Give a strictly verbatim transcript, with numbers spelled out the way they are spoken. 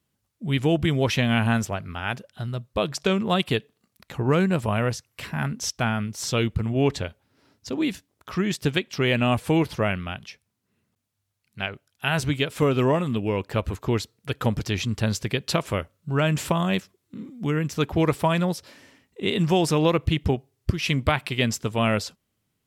We've all been washing our hands like mad, and the bugs don't like it. Coronavirus can't stand soap and water, so we've cruised to victory in our fourth round match. Now, as we get further on in the World Cup, of course, the competition tends to get tougher. Round five, we're into the quarterfinals. It involves a lot of people pushing back against the virus.